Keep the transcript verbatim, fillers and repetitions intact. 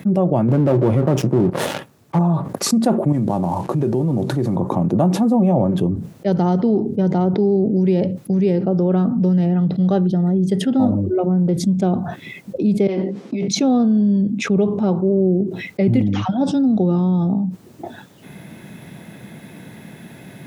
된다고 안 된다고 해가지고 아 진짜 고민 많아. 근데 너는 어떻게 생각하는데? 난 찬성이야 완전. 야 나도 야 나도 우리 애, 우리 애가 너랑 너네 애랑 동갑이잖아. 이제 초등학교 어. 올라가는데 진짜 이제 유치원 졸업하고 애들이 음. 다 사주는 거야.